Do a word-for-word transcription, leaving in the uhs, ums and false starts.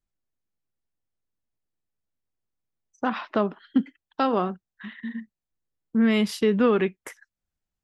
صح طبعا. طبعا. ماشي دورك.